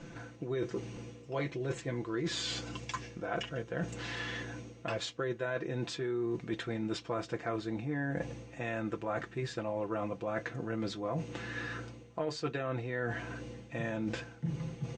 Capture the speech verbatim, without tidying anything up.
with white lithium grease, that right there. I've sprayed that into between this plastic housing here and the black piece and all around the black rim as well. Also down here and